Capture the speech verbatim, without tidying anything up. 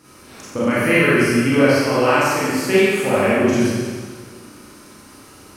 But my favorite is the U S Alaskan state flag, which is